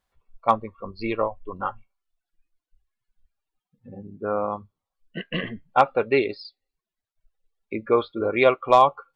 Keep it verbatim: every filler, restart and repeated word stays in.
counting from zero to nine. And uh, after this, it goes to the real clock,